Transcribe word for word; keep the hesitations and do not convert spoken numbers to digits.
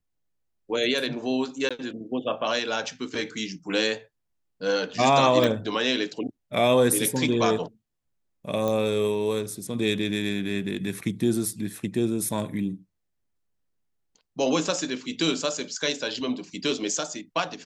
Ouais, il y a des nouveaux, il y a de nouveaux appareils là. Tu peux faire cuire du poulet euh, juste en- Ah ouais. élec- de manière électronique, Ah ouais, ce sont électrique, des, pardon. euh, ouais, ce sont des, des, des, des, des des friteuses, des friteuses sans huile. Bon, oui, ça, c'est des friteuses. Ça, c'est parce qu'il s'agit même de friteuses, mais ça, c'est pas des